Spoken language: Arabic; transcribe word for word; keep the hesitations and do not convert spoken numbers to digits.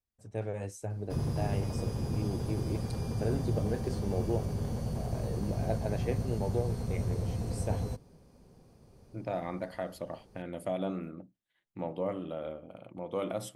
تتابع السهم ده بتاعي هيحصل فيه ايه وايه وايه. فلازم تبقى مركز في الموضوع. آه، انا شايف ان الموضوع يعني مش مش سهل. انت عندك حاجة بصراحة، يعني فعلا موضوع ال- موضوع الأسهم